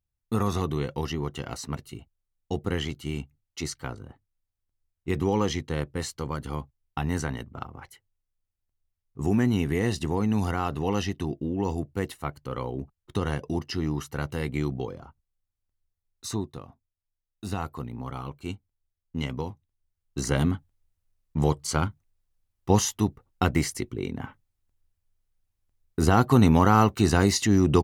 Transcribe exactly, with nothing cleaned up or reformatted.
Rozhoduje o živote a smrti, o prežití či skaze. Je dôležité pestovať ho a nezanedbávať. V umení viesť vojnu hrá dôležitú úlohu päť faktorov, ktoré určujú stratégiu boja. Sú to zákony morálky, nebo, zem, vodca, postup a disciplína. Zákony morálky zaisťujú